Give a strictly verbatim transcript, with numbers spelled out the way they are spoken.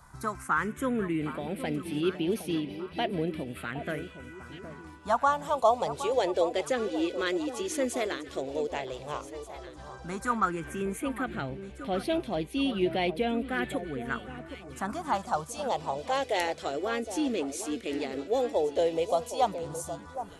作反中亂港分子表示不滿同反對。有關香港民主運動嘅爭議蔓延至新西蘭同澳大利亞。美中貿易戰升級後，台商台資預計將加速回流。曾經係投資銀行家嘅台灣知名時評人汪浩對美國之音表示，